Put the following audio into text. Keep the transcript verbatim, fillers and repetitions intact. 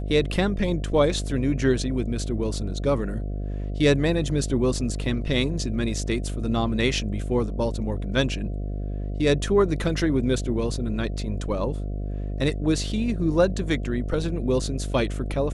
He had campaigned twice through New Jersey with Mister Wilson as governor. He had managed Mister Wilson's campaigns in many states for the nomination before the Baltimore Convention. He had toured the country with Mister Wilson in nineteen twelve, and it was he who led to victory President Wilson's fight for California.